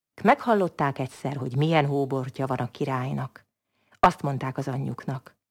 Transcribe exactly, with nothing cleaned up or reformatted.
Meghallották egyszer, hogy milyen hóbortja van a királynak. Azt mondták az anyjuknak: